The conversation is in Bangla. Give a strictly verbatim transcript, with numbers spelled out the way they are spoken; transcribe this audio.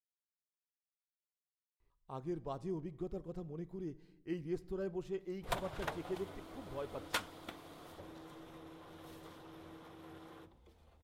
আগের বাজে অভিজ্ঞতার কথা মনে করে এই রেস্তোরাঁয় বসে এই খাবারটা চেখে দেখতে খুব ভয় পাচ্ছি।